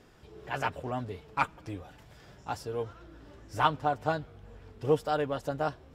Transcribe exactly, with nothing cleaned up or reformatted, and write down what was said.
გაზაფხულამდე აქვდივარ. ასე რომ ზამთართან, დროს ტარებასთან და